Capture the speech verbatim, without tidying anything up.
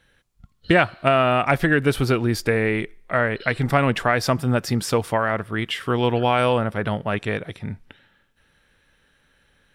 Yeah, uh, I figured this was at least a, all right, I can finally try something that seems so far out of reach for a little while, and if I don't like it, I can